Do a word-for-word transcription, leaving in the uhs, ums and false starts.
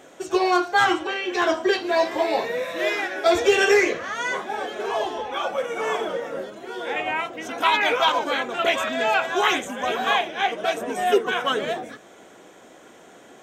It's going first. We ain't got to flip no coin. Let's get it in. Chicago Battleground, the basement is crazy right now. The basement is super crazy.